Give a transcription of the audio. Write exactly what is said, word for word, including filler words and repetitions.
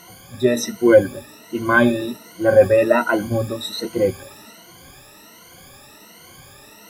Jesse vuelve y Miley le revela al mundo su secreto.